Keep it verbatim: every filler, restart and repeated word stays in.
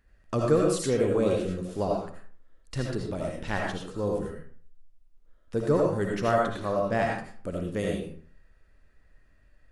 A goat strayed away from the flock, tempted by a patch of clover. The goatherd tried to call it back, but in vain.